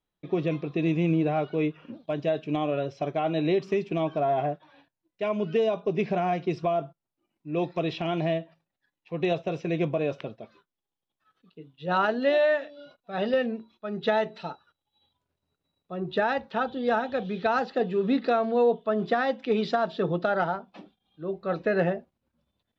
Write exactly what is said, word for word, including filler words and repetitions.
कोई जनप्रतिनिधि नहीं रहा, कोई पंचायत चुनाव रहा, सरकार ने लेट से ही चुनाव कराया है। क्या मुद्दे आपको दिख रहा है कि इस बार लोग परेशान हैं, छोटे स्तर से लेकर बड़े स्तर तक? जाले पहले पंचायत था, पंचायत था तो यहाँ का विकास का जो भी काम हुआ वो पंचायत के हिसाब से होता रहा, लोग करते रहे।